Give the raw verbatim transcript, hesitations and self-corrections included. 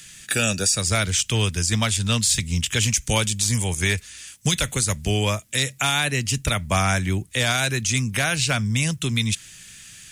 essas áreas todas, imaginando o seguinte, que a gente pode desenvolver muita coisa boa, é a área de trabalho, é a área de engajamento ministerial.